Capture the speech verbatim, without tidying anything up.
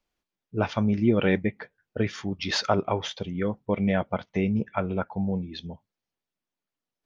La familio Rebek rifuĝis al Aŭstrio por ne aparteni al la komunismo.